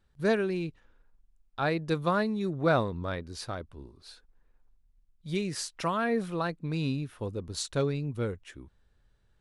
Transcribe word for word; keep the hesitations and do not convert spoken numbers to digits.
Verily, I divine you well, my disciples. Ye strive like me for the bestowing virtue.